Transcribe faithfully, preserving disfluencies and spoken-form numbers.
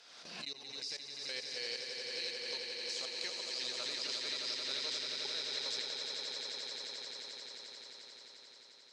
Io come sempre eh, so anche io che la legge delle cose, delle cose